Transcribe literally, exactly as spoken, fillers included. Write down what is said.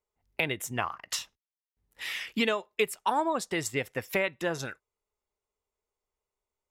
and it's not. You know, it's almost as if the Fed doesn't